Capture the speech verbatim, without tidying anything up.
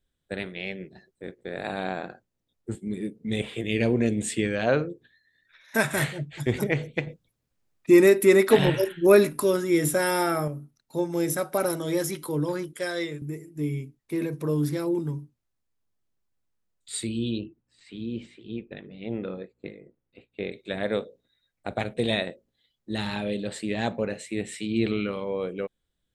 Tremenda. Te, te da, me, me genera una ansiedad. Tiene, tiene como unos vuelcos y esa, como esa paranoia psicológica de, de- de- que le produce a uno. Sí, sí, sí, tremendo. Es que, es que, claro, aparte la, la velocidad, por así decirlo,